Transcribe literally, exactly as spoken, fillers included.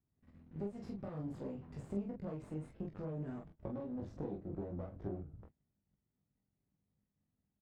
visited Barnsley to see the places he'd grown up. I made a mistake of going back to